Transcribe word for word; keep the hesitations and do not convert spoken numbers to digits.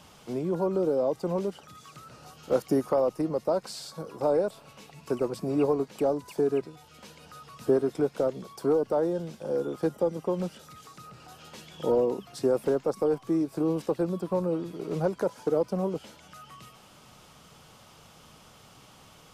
níu holur eða átján holur eftir hvaða tíma dags það er. Til dæmis níu holur gjald fyrir, fyrir klukkan tvö á daginn er fimmtán hundruð krónur og síðan þrepast það upp í þrjú þúsund fimm hundruð krónur um helgar fyrir átján holur.